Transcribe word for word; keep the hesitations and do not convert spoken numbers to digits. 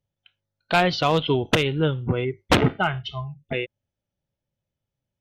该小组被认为不赞成北